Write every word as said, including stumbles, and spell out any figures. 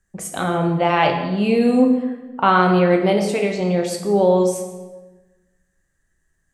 um, that you, um, your administrators in your schools